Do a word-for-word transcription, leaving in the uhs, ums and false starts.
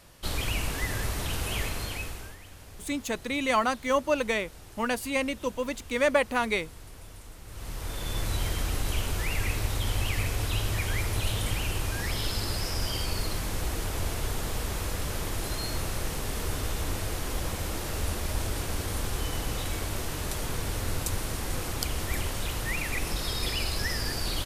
ਤੁਸੀਂ ਛੱਤਰੀ ਲਿਆਉਣਾ ਕਿਉਂ ਭੁੱਲ ਗਏ? ਹੁਣ ਅਸੀਂ ਇੰਨੀ ਧੁੱਪ ਵਿੱਚ ਕਿਵੇਂ ਬੈਠਾਂਗੇ?